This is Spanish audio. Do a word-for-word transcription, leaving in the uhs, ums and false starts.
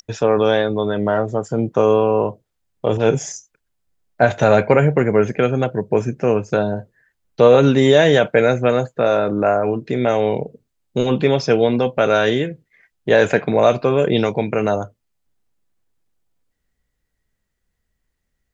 desorden, donde más hacen todo, o sea, es, hasta da coraje porque parece que lo hacen a propósito, o sea, todo el día y apenas van hasta la última o un último segundo para ir y a desacomodar todo y no compra nada.